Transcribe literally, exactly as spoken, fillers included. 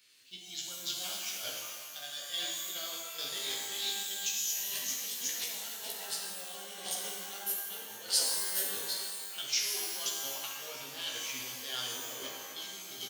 keep these women's mouths shut. Uh, and, you know, they, they, they just, I'm sure it cost a lot more than that if she went down the road.